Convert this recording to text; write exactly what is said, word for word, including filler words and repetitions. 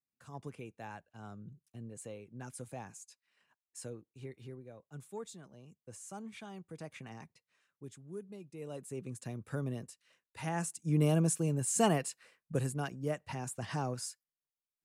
complicate that um, and to say, not so fast. So here, here we go. Unfortunately, the Sunshine Protection Act, which would make daylight savings time permanent, passed unanimously in the Senate, but has not yet passed the House.